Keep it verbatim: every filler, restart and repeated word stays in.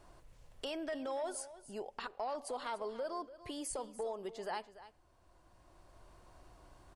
In the nose, you also have a little piece of bone which is actually